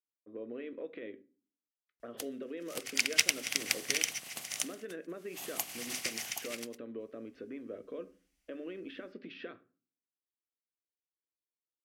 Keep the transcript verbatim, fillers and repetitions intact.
ואומרים, אוקיי, אנחנו מדברים על סוגיית הנשים, אוקיי? מה זה, מה זה אישה? נגיד שאתם שואלים אותם באותם מצעדים והכל, הם אומרים, אישה זאת אישה.